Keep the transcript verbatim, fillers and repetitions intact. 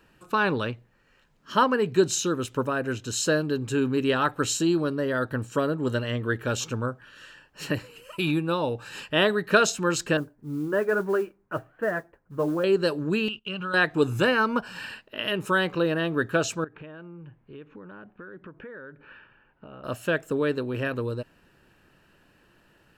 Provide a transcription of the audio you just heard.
Finally, how many good service providers descend into mediocrity when they are confronted with an angry customer? You know, angry customers can negatively affect the way that we interact with them, and frankly, an angry customer can, if we're not very prepared, uh, affect the way that we handle with them.